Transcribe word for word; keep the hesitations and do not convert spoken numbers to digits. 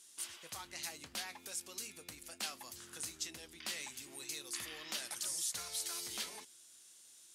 If I could have you back, best believe it'd be forever. Cause each and every day you will hear those four letters. I don't stop, stop, yo.